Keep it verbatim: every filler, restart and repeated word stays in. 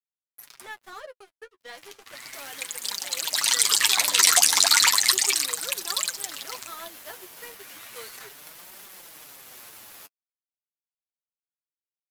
నా కారు కోసం డ్రైవర్ని పెట్టుకోవాలనుకుంటున్నాను. ఇప్పుడు మీరు లాంగ్ డ్రైవ్లో హాయిగా విశ్రాంతి తీసుకోవచ్చు.